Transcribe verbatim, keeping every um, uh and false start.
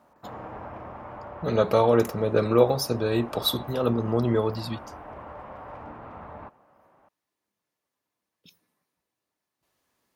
La parole est à Madame Laurence Abeille, pour soutenir l'amendement numéro dix-huit.